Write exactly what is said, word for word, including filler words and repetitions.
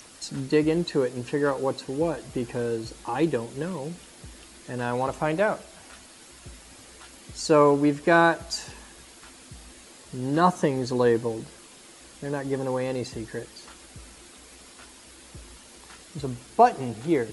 to dig into it and figure out what's what, because I don't know and I want to find out. So we've got nothing's labeled. They're not giving away any secrets. There's a button here.